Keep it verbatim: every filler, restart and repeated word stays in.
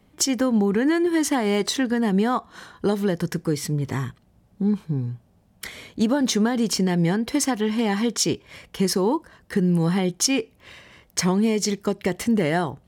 지도 모르는 회사에 출근하며 러브레터 듣고 있습니다. 음흠. 이번 주말이 지나면 퇴사를 해야 할지 계속 근무할지 정해질 것 같은데요.